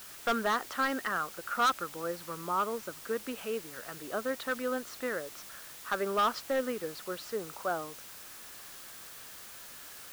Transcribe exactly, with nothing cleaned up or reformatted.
From that time out, the Cropper boys were models of good behavior, and the other turbulent spirits, having lost their leaders, were soon quelled.